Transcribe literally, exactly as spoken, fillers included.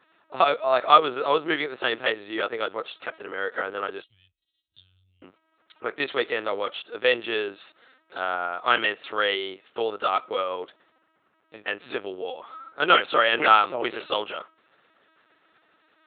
I, I, I was I was moving at the same pace as you. I think I'd watched Captain America, and then I just like this weekend I watched Avengers, uh, Iron Man three, Thor: The Dark World, and Civil War. Oh, no, sorry, and um, Winter Soldier.